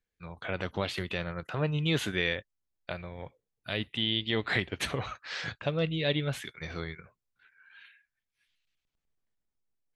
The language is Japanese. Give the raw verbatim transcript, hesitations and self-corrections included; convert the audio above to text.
あの体壊してみたいなの、たまにニュースで、あの、アイティー 業界だとたまにありますよね、そういうの。